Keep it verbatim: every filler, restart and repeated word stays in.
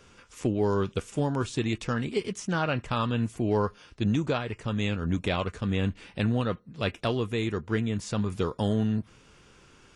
for the former city attorney. It's not uncommon for the new guy to come in or new gal to come in and want to like elevate or bring in some of their own